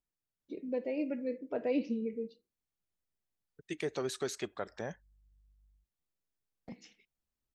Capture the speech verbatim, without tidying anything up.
बताइए, बट मेरे को पता ही नहीं है कुछ। ठीक है, तो अब इसको स्किप करते हैं।